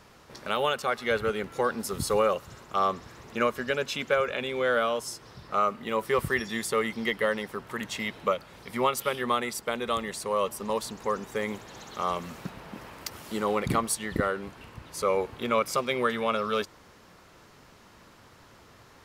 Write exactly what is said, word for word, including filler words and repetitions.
And I want to talk to you guys about the importance of soil. Um, you know, if you're going to cheap out anywhere else, um, you know, feel free to do so. You can get gardening for pretty cheap, but if you want to spend your money, spend it on your soil. It's the most important thing, um, you know, when it comes to your garden. So, you know, it's something where you want to really